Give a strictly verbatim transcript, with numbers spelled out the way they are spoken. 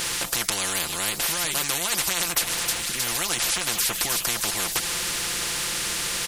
people are in, right? Right. On the one hand, you really shouldn't support people who are